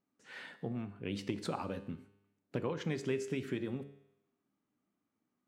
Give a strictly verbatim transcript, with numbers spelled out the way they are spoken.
um richtig zu arbeiten. Der Groschen ist letztlich für die